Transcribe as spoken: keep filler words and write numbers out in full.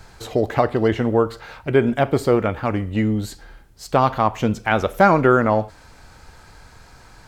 this whole calculation works. I did an episode on how to use stock options as a founder, and I'll